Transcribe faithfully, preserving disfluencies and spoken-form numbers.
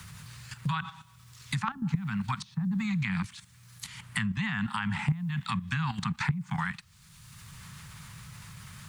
But if I'm given what's said to be a gift, and then I'm handed a bill to pay for it,